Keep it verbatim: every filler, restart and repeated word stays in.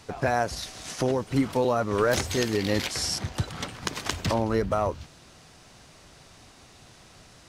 the past four people I've arrested, and it's only about